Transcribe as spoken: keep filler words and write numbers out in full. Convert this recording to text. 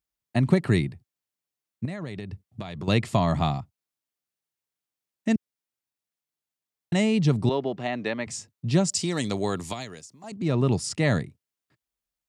and Quick Read. Narrated by Blake Farha. In an age of global pandemics, just hearing the word virus might be a little scary.